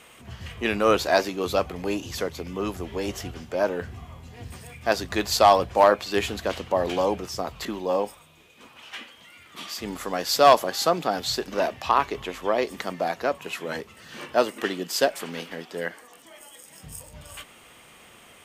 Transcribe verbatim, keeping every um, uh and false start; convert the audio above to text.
You're going to notice as he goes up in weight, he starts to move the weights even better. Has a good solid bar position. It's got the bar low, but it's not too low. See, for myself, I sometimes sit into that pocket just right and come back up just right. That was a pretty good set for me right there.